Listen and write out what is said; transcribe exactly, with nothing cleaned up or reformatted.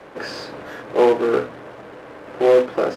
x over four plus